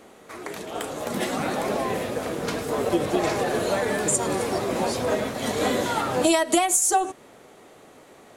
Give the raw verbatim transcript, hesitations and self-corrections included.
E adesso